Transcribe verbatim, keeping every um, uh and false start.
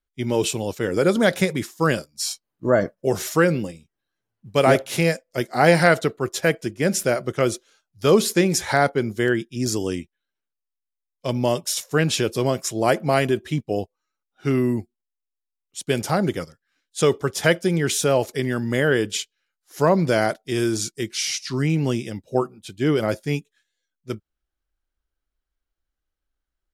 emotional affair. That doesn't mean I can't be friends, right, or friendly, but yep. I can't, like, I have to protect against that because those things happen very easily amongst friendships, amongst like-minded people who spend time together. So protecting yourself and your marriage from that is extremely important to do. And I think the